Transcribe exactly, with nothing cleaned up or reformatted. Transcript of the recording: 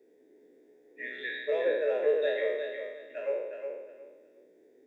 Proves de la ruta, senyor.